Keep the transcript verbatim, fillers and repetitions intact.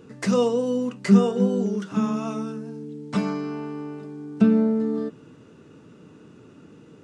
Cold, cold heart.